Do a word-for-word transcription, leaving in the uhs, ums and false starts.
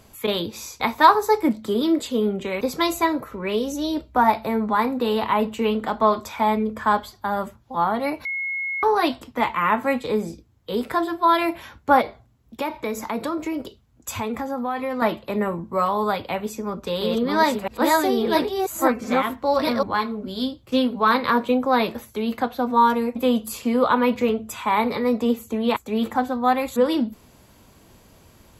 face. I thought it was like a game changer. This might sound crazy, but in one day I drink about ten cups of water. Like the average is eight cups of water, but get this, I don't drink ten cups of water like in a row, like every single day. Maybe like, let's say like for example, in one week, day one I'll drink like three cups of water, day two I might drink ten, and then day three three cups of water. It's really